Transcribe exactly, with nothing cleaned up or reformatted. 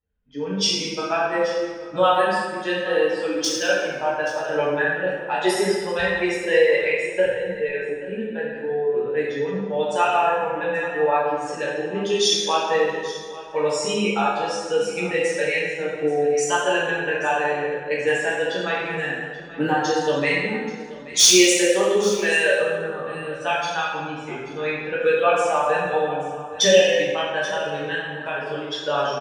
Giuni și din păcate nu avem suficiente solicitări din partea statelor membre. Acest instrument este extrem de util pentru regiuni. O țară are probleme cu achizițiile publice și poate folosi acest schimb de experiență cu statele membre care exersează cel mai bine în acest domeniu și este totuși în, în sarcina Comisiei. Noi trebuie doar să avem o cerere din partea statului membru care solicită ajutor.